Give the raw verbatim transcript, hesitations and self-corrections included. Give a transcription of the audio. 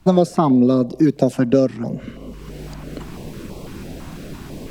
Den var samlad utanför dörren.